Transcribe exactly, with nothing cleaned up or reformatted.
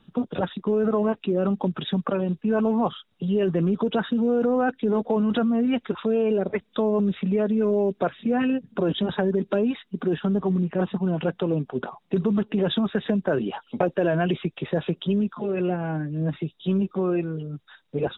por tráfico de drogas quedaron con prisión preventiva los dos, y el de microtráfico de drogas quedó con otras medidas que fue el arresto domiciliario parcial, prohibición de salir del país y prohibición de comunicarse con el resto de los imputados. Tiempo de investigación sesenta días. Falta el análisis que se hace químico de la análisis químico del, de la